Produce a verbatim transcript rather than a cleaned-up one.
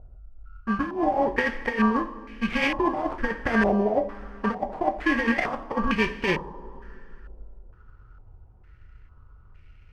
BAF কর্মী জঙ্গিবাদ হত্যা মামলায় রাজসাক্ষী হলেন আট অভিযুক্ত।